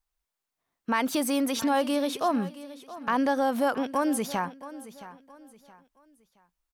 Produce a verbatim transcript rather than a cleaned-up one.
Manche sehen sich neugierig um, andere wirken unsicher.